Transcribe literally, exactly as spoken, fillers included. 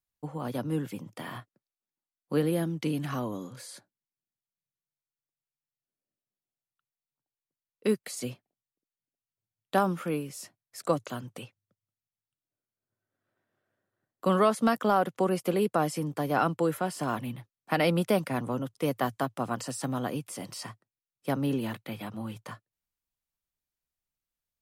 puhua ja mylvintää. William Dean Howells. Yksi. Dumfries, Skotlanti. Kun Ross MacLeod puristi liipaisinta ja ampui fasaanin, hän ei mitenkään voinut tietää tappavansa samalla itsensä ja miljardeja muita.